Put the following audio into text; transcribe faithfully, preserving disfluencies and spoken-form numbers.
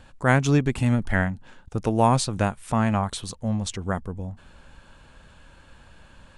gradually it became apparent that the loss of that fine ox was almost irreparable.